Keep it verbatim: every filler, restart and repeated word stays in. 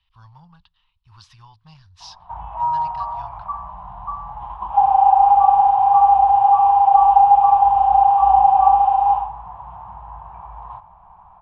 For a moment, it was the old man's, and then it got younger.